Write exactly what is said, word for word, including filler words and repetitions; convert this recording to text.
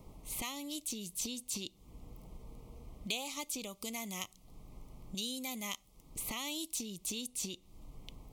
さんいちいちいち ゼロはちろくなな にーなな さんいちいちいち